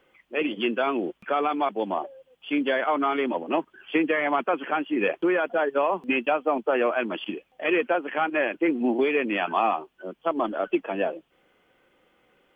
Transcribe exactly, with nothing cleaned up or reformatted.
အဲ့ဒီရင်တန်းကိုကားလမ်းမပေါ်မှာရှင်ကြိုင်အောင်နားလေးမှာပေါ့နော်ရှင်ကြိုင်မှာတပ်စခန်းရှိတယ်တို့ရတပ်ရောနေကြဆောင်တပ်ရောအဲ့မှာရှိတယ်အဲ့ဒီတပ်စခန်းနဲ့တိတ်ငူဝေးတဲ့နေရာမှာဆက်မှန်အသိခံရတယ်